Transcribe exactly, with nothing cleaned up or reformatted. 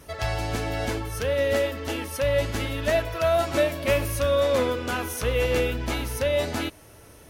Senti, senti le trombe che suona, senti, senti.